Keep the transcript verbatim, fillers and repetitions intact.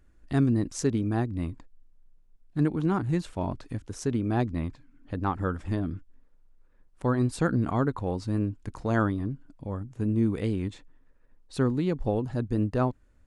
eminent city magnate, and it was not his fault if the city magnate had not heard of him. For in certain articles in the Clarion, or the New Age, Sir Leopold had been dealt